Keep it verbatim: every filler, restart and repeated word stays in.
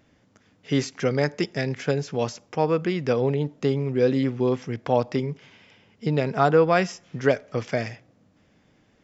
his dramatic entrance was probably the only thing really worth reporting in an otherwise drab affair